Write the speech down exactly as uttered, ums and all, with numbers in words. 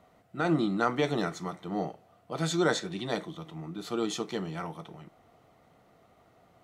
何人何百人集まっても私ぐらいしかできないことだと思うんで、それを一生懸命やろうかと思います。